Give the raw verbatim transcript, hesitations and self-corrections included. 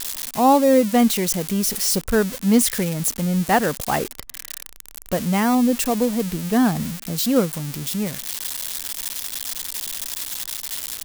All their adventures had these superb miscreants been in better plight. But now the trouble had begun, as you are going to hear.